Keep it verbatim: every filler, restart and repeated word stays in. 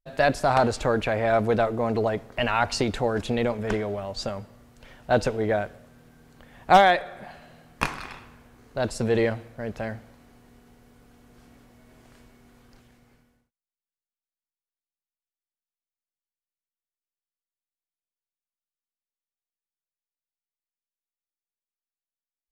That's the hottest torch I have without going to like an oxy torch, and they don't video well, so that's what we got. All right, that's the video right there.